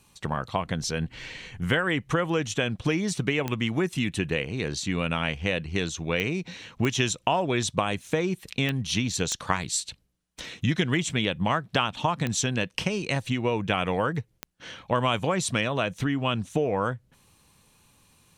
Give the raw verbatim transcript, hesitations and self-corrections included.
Mister Mark Hawkinson, very privileged and pleased to be able to be with you today as you and I head His way, which is always by faith in Jesus Christ. You can reach me at mark dot hawkinson at k f u o dot org or my voicemail at three one four,